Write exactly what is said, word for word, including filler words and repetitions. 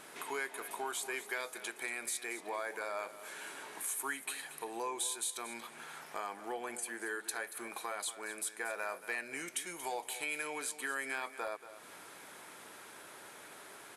Quick, of course, they've got the Japan statewide uh, freak below system um, rolling through their typhoon class winds. Got a Vanuatu volcano is gearing up. Uh,